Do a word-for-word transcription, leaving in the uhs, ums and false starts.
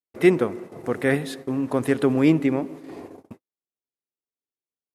distinto, porque es un concierto muy íntimo,